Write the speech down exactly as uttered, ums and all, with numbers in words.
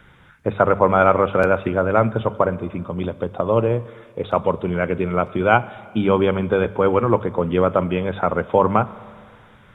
esa reforma de la Rosaleda siga adelante, esos cuarenta y cinco mil espectadores, esa oportunidad que tiene la ciudad y obviamente después, bueno, lo que conlleva también esa reforma